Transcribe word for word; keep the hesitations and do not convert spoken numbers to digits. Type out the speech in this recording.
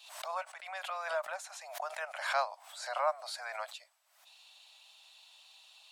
Todo el perímetro de la plaza se encuentra enrejado, cerrándose de noche.